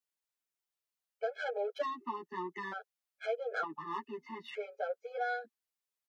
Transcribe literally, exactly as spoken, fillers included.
梗係冇揸過就架，睇見牛扒嘅尺寸就知啦。